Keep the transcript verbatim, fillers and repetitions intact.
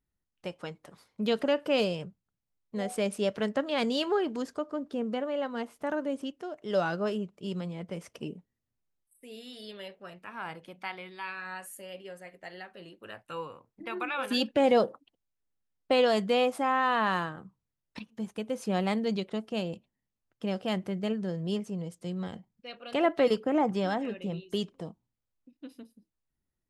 Te cuento. Yo creo que, no sé, si de pronto me animo y busco con quién verme la más tardecito, lo hago y, y mañana te escribo. Sí, y me cuentas a ver qué tal es la serie, o sea, qué tal es la película, todo. Yo por lo menos, Sí, pero, pero es de esa, ay, pues que te estoy hablando, yo creo que, creo que antes del dos mil si no estoy mal. de Que pronto la por eso película no lleva me su habré visto. tiempito.